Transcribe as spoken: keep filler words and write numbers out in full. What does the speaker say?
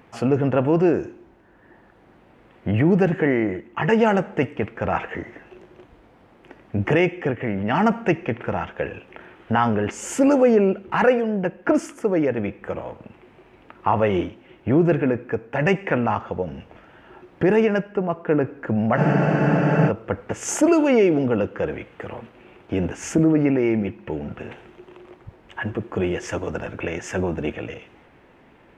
சொல்லுகின்ற போது யூதர்கள் அடையாளத்தை கேட்கிறார்கள், கிரேக்கர்கள் ஞானத்தை கேட்கிறார்கள். நாங்கள் சிலுவையில் அறையுண்ட கிறிஸ்துவை அறிவிக்கிறோம். அவை யூதர்களுக்கு தடைக்கல்லாகவும் பிற இனத்து மக்களுக்கு மடப்பட்ட சிலுவையை உங்களுக்கு அறிவிக்கிறோம். இந்த சிலுவையிலே மீட்பு உண்டு. அன்புக்குரிய சகோதரர்களே, சகோதரிகளே,